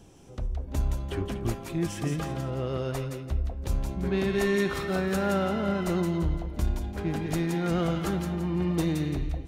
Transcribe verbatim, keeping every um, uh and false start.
चुपके से आए मेरे ख्यालों के आंगन में